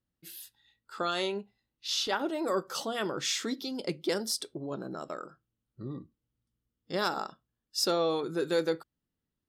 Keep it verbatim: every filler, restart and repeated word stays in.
crying, shouting or clamor, shrieking against one another. Hmm. Yeah. So the, the, the